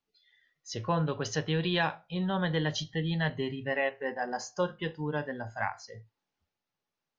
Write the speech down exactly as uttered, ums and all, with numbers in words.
Secondo questa teoria, il nome della cittadina deriverebbe dalla storpiatura della frase.